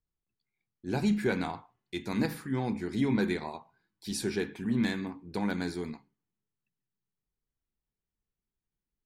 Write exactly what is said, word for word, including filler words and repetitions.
L'Aripuanã est un affluent du rio Madeira qui se jette lui-même dans l'Amazone.